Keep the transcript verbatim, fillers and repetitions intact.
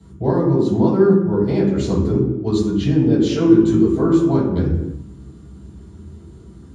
Warrigal's mother or aunt or something was the jinn that showed it to the first white man.